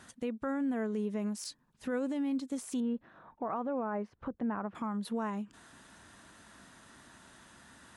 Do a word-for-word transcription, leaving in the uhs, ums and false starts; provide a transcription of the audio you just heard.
they burn their leavings, throw them into the sea, or otherwise put them out of harm's way.